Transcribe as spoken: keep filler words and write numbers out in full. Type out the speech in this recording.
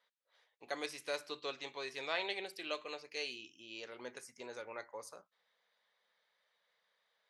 En cambio, si estás tú todo el tiempo diciendo: "Ay, no, yo no estoy loco, no sé qué", y y realmente sí tienes alguna cosa